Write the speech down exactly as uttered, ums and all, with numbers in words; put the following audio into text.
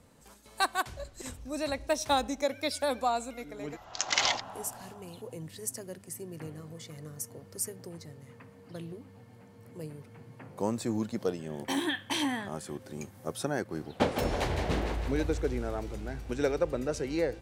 मुझे लगता है शादी करके शहबाज निकलेगा। इस घर में वो इंटरेस्ट अगर किसी मिले ना हो शहनाज को, तो सिर्फ दो जन है, बल्लू, मयूर। कौन सी हूर की परी है वो? कहाँ से उतरी? अब सुना है कोई वो? मुझे तो इसका जीना आराम करना है। मुझे लगा था बंदा सही है।